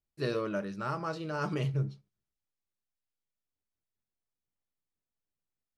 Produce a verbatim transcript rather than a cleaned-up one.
de dólares, nada más y nada menos.